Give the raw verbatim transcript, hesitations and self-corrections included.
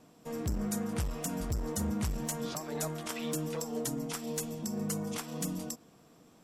Summing up people.